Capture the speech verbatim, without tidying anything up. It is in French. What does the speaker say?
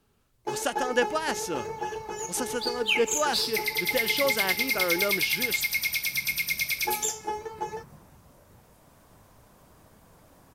On s'attendait pas à ça. On s'attendait pas à ce que de telles choses arrivent à un homme juste.